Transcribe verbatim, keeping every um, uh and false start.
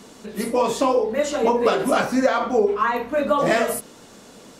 Ipò sán o. Mo gbàdúrà sí ààbò. I pray God bless.